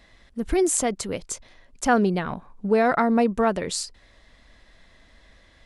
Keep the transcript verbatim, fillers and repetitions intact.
The prince said to it, "Tell me now, where are my brothers?"